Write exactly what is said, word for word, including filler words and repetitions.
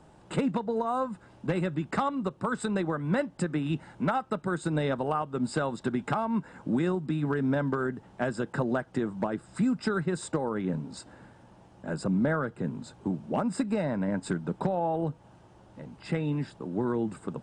capable of. They have become the person they were meant to be, not the person they have allowed themselves to become, will be remembered as a collective by future historians as Americans who once again answered the call and changed the world for the